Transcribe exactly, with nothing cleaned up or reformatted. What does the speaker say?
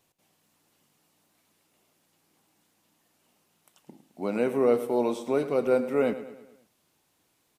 Whenever I fall asleep, I don't dream.